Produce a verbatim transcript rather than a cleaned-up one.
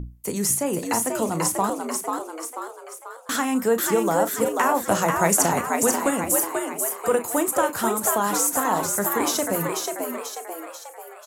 that you save ethical and responsible high-end goods you'll love without the high price tag with Quince. Go to quince dot com slash style for free shipping.